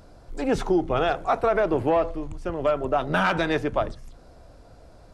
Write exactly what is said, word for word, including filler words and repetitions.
Me desculpa, né? Através do voto, você não vai mudar nada nesse país.